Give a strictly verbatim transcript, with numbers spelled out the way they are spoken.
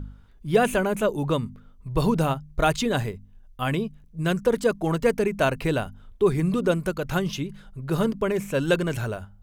या सणाचा उगम बहुधा प्राचीन आहे आणि नंतरच्या कोणत्यातरी तारखेला तो हिंदू दंतकथांशी गहनपणे संलग्न झाला.